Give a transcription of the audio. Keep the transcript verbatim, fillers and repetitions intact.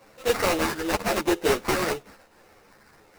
tickle, and you kind of get the feeling